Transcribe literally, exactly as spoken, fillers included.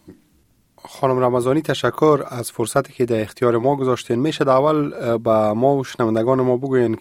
خانم رمضانی تشکر از فرصتی که در اختیار ما گذاشتین. میشه اول با ما و شنوندگان ما بگوین